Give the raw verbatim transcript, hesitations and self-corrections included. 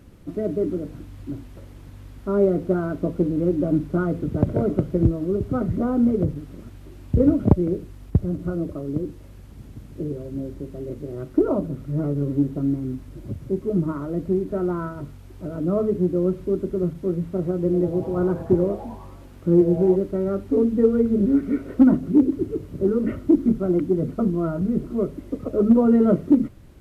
היה תוך כדי גם צייט und da Kreuz auf dem Null, was da mit ist. Der Luftse, dann kann auch nicht. Io metto alle vera Knopf, also mit am e com hale tutta la la nove che do scuoto che lo sposi sta già delle foto alla filo. Credo che sta tutto voi e lui si fa le chiede fa buona, mi scuoto, non vuole la